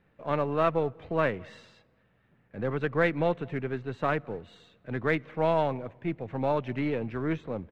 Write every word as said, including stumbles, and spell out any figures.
on a level place. And there was a great multitude of his disciples, and a great throng of people from all Judea and Jerusalem,